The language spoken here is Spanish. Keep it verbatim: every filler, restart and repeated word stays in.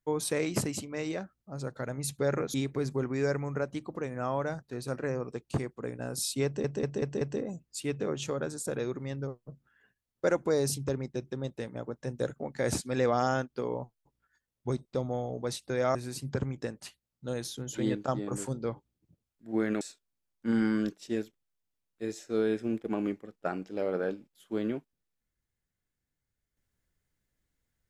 o seis, seis y media a sacar a mis perros y pues vuelvo y duermo un ratico por ahí una hora, entonces alrededor de que por ahí unas siete, siete, ocho horas estaré durmiendo, pero pues intermitentemente me hago entender como que a veces me levanto, voy, tomo un vasito de agua, eso es intermitente, no es un sueño tan entiendo. profundo. Bueno, mm, sí, es, eso es un tema muy importante, la verdad, el sueño.